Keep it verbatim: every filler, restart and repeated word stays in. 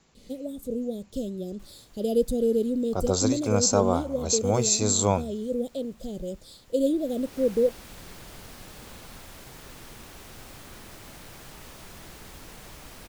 Подозрительно сова. Восьмой сезон.